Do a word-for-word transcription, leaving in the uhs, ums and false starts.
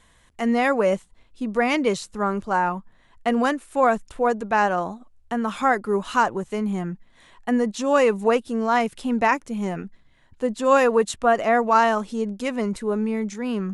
And therewith he brandished Thrungplow, and went forth toward the battle, and the heart grew hot within him, and the joy of waking life came back to him, the joy which but erewhile he had given to a mere dream.